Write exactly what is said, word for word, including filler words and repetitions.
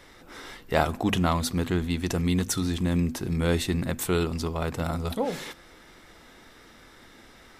ja, gute Nahrungsmittel wie Vitamine zu sich nimmt, Möhrchen, Äpfel und so weiter. Also oh.